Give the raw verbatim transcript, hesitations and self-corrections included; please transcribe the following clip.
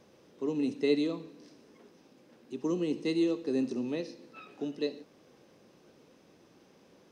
por un ministerio y por un ministerio que dentro de un mes cumple